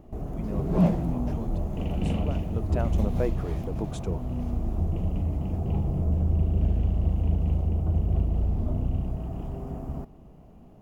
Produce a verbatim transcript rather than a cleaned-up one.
We know what looked out on a bakery and a bookstore.